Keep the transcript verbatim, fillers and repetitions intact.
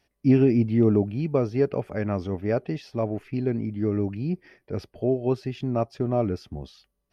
Ihre Ideologie basiert auf einer sowjetisch-slawophilen Ideologie des prorussischen Nationalismus.